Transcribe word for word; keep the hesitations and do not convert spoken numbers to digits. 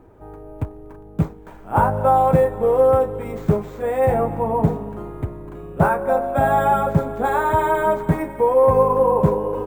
I thought it would be so simple, like a thousand times before.